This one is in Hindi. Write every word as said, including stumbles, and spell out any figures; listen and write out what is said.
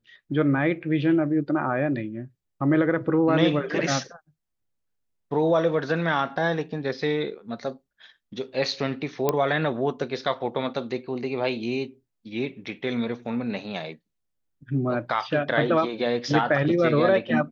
जो नाइट विजन अभी उतना आया नहीं है। हमें लग रहा है प्रो वाले नहीं वर्जन में क्रिस आता है। प्रो वाले वर्जन में आता है, लेकिन जैसे मतलब जो एस ट्वेंटी फोर वाला है ना, वो तक इसका फोटो मतलब देख के बोलते कि भाई ये ये डिटेल मेरे फोन में नहीं आई। तो काफी अच्छा ट्राई मतलब आप, किए गया, एक ये साथ पहली बार खींचे हो गया रहा है कि लेकिन आप